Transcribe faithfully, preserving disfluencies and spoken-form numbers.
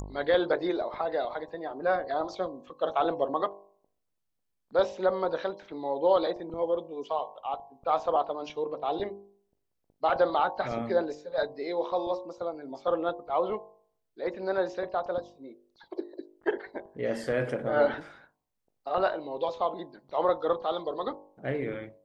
مجال بديل او حاجه او حاجه تانية اعملها. يعني انا مثلا بفكر اتعلم برمجه، بس لما دخلت في الموضوع لقيت ان هو برضه صعب. قعدت بتاع سبع ثمان شهور بتعلم. بعد ما قعدت احسب اه كده لسه لي قد ايه واخلص مثلا المسار اللي انا كنت عاوزه، لقيت ان انا لسه لي بتاع ثلاث سنين. يا ساتر اه اه لا الموضوع صعب جدا. انت عمرك جربت تتعلم برمجه؟ ايوه ايوه